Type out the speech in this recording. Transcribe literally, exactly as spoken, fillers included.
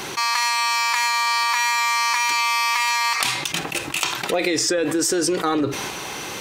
Like I said, this isn't on the